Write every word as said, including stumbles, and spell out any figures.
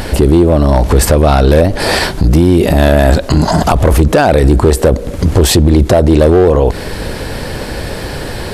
che vivono questa valle di eh, approfittare di questa possibilità di lavoro.